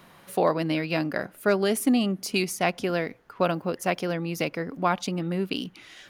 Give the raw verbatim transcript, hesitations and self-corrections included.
for when they were younger, for listening to secular, quote unquote, secular music or watching a movie.